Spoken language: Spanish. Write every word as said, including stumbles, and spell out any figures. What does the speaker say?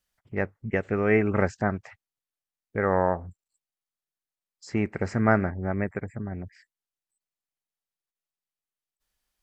Ya, ya te doy el restante. Pero sí, tres semanas, dame tres semanas.